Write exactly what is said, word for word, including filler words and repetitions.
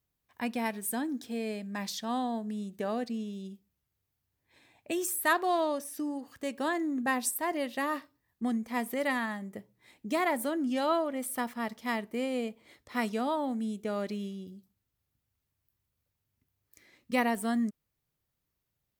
اگر زان که مشامی داری. ای صبا سوختگان بر سر ره منتظرند، گر از آن یار سفر کرده پیامی داری. گر از آن